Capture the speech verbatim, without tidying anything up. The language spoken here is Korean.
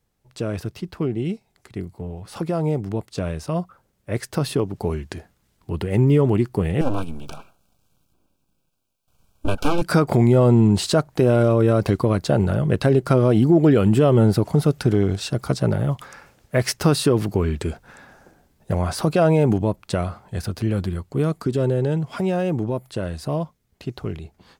무법자에서 티톨리, 그리고 석양의 무법자에서 엑스터시 오브 골드, 모두 엔니오 모리코네의 음악입니다. 메탈리카 공연 시작되어야 될 것 같지 않나요? 메탈리카가 이 곡을 연주하면서 콘서트를 시작하잖아요. 엑스터시 오브 골드, 영화 석양의 무법자에서 들려드렸고요. 그전에는 황야의 무법자에서 티톨리,